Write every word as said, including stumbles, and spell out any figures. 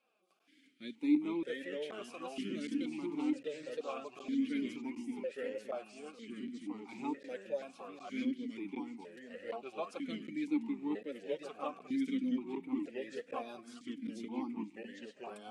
Right? They know they the future, so let's see if my clients games that I'm looking into the next three to five years. I help my clients reinvent what they do. There's lots of companies that we work with, lots of companies that know what they come to, plans, and so on.